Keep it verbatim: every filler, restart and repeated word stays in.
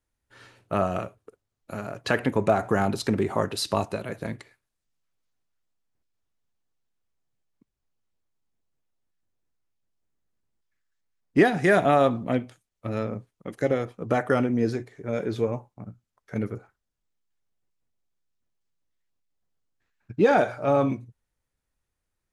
uh, uh, technical background, it's going to be hard to spot that, I think. Yeah, yeah. Um, I've uh, I've got a, a background in music uh, as well. Uh, kind of a yeah. Um,